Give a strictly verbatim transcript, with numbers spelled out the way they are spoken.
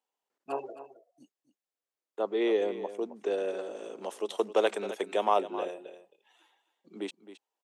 طب إيه المفروض المفروض خُد بالك إن في الجامعة ال بيش